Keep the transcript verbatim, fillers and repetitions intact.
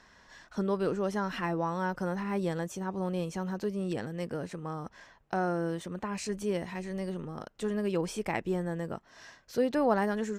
很多比如说像海王啊，可能他还演了其他不同电影，像他最近演了那个什么呃什么大世界，还是那个什么就是那个游戏改编的那个。所以对我来讲，就是